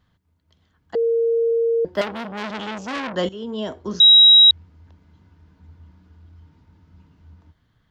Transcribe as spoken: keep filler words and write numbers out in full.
Щитовидной железе удаление узлов.